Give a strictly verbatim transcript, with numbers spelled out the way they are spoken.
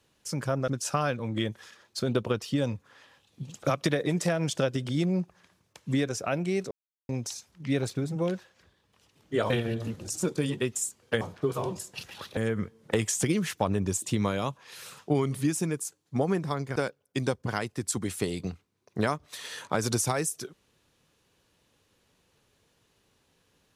kann, mit Zahlen umgehen, zu interpretieren. Habt ihr da interne Strategien, wie ihr das angeht und wie ihr das lösen wollt? Ja, äh, das ist natürlich ex- äh, äh, extrem spannendes Thema, ja. Und wir sind jetzt momentan gerade in der Breite zu befähigen. Ja, also das heißt,